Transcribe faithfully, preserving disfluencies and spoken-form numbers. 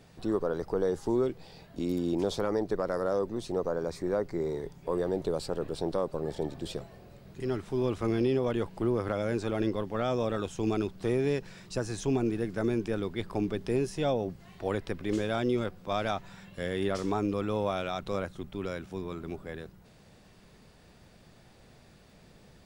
Para la escuela de fútbol y no solamente para Grado Club, sino para la ciudad, que obviamente va a ser representado por nuestra institución. Sí, no, el fútbol femenino, varios clubes bragadenses lo han incorporado, ahora lo suman ustedes. ¿Ya se suman directamente a lo que es competencia o por este primer año es para eh, ir armándolo a, a toda la estructura del fútbol de mujeres?